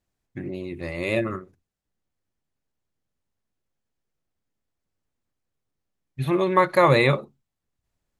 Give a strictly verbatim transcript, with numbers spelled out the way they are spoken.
Ni idea. ¿Qué son los macabeos?